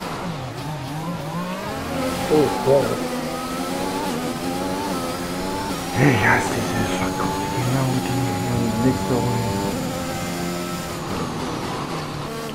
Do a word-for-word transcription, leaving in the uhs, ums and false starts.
Oh, wow. Hey, ja, diese verkauft genau die nächste Runde.